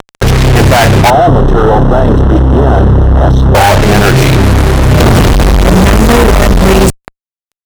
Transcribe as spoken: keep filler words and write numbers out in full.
In fact, all material things begin as raw energy.